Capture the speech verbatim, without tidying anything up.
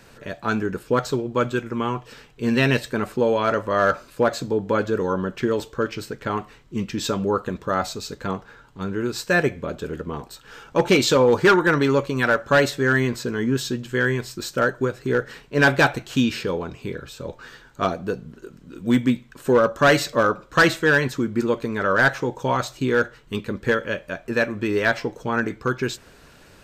uh, under the flexible budgeted amount, and then it's going to flow out of our flexible budget or materials purchased account into some work in process account under the static budgeted amounts. Okay, so here we're going to be looking at our price variance and our usage variance to start with here, and I've got the key showing here. So uh, the, we be for our price our price variance, we'd be looking at our actual cost here and compare uh, uh, that would be the actual quantity purchased